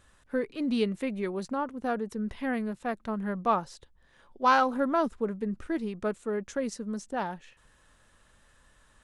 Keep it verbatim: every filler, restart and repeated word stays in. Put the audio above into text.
Her Indian figure was not without its impairing effect on her bust, while her mouth would have been pretty but for a trace of moustache.